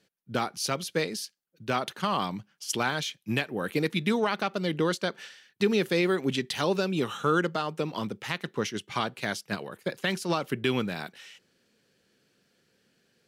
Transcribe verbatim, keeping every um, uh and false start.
dot subspace dot com slash network. And if you do rock up on their doorstep, do me a favor. Would you tell them you heard about them on the Packet Pushers Podcast Network? Thanks a lot for doing that.